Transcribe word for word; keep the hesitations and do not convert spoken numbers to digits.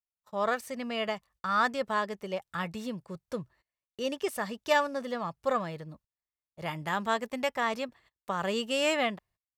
Horror സിനിമയുടെ ആദ്യ ഭാഗത്തിലെ അടിയും കുത്തും എനിക്ക് സഹിക്കാവുന്നതിലും അപ്പുറമായിരുന്നു. രണ്ടാം ഭാഗത്തിൻറെ കാര്യം പറയുകയേ വേണ്ട.